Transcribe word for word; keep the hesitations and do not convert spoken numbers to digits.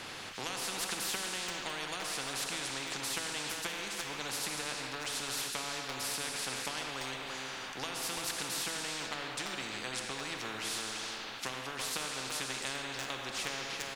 Lessons concerning, or a lesson, excuse me, concerning faith. We're going to see that in verses five and six. And finally, lessons concerning our duty as believers from verse seven to the end of the chapter.